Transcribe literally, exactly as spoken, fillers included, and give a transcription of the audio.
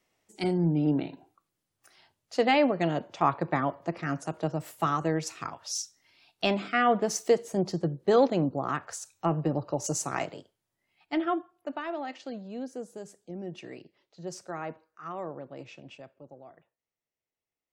and naming. Today we're going to talk about the concept of a father's house and how this fits into the building blocks of biblical society, and how the Bible actually uses this imagery to describe our relationship with the Lord.